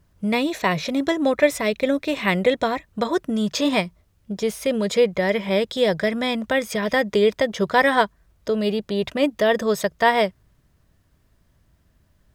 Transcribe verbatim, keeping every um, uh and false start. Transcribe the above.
नई फैशनेबल मोटरसाइकिलों के हैंडलबार बहुत नीचे हैं जिससे मुझे डर है कि अगर मैं इन पर ज़्यादा देर तक झुका रहा तो मेरी पीठ में दर्द हो सकता है।